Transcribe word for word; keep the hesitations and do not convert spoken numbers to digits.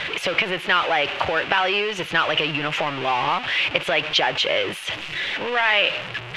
So because it's not like court values, it's not like a uniform law. It's like judges. Right.